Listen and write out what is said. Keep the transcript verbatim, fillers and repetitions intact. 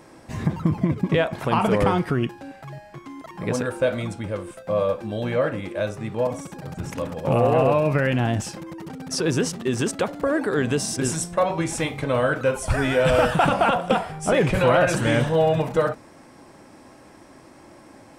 Yeah, flamethrower. Out of the concrete. I, I wonder it... if that means we have uh, Moriarty as the boss of this level. Oh, oh, very nice. So is this is this Duckburg or this? This is, is probably Saint Canard. That's the uh, Saint Canard is the home of Dark.